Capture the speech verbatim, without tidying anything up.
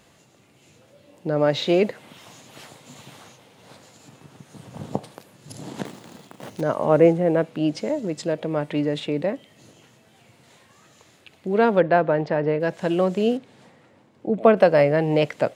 नवा शेड ना ऑरेंज है ना पीच है, विचला टमाटरी जा शेड है। पूरा वड्डा बंच आ जाएगा, थल्लों दी ऊपर तक आएगा, नेक तक।